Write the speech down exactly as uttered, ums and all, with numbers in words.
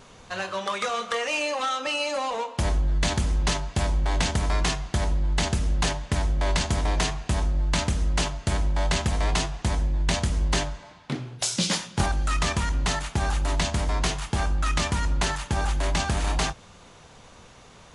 Como yo te digo, amigo.